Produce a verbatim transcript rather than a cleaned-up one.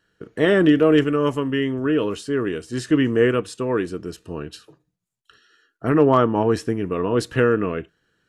And you don't even know if I'm being real or serious. These could be made up stories at this point. I don't know why I'm always thinking about it. I'm always paranoid.